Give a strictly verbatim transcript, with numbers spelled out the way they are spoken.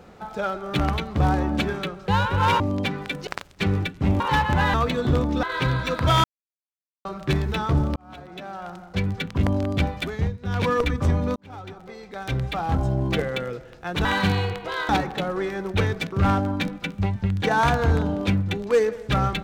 Turn around by you. Now you look like you're jumping on fire. When I were with you, look how you're big and fat, girl. And I like a rain with black. Y'all away from